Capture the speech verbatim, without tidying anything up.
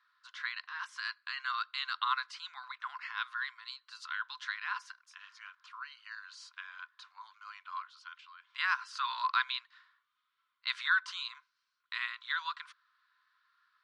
a trade asset in a, in a, on a team where we don't have very many desirable trade assets. And he's got three years at twelve million dollars, essentially. Yeah, so, I mean, if you're a team and you're looking for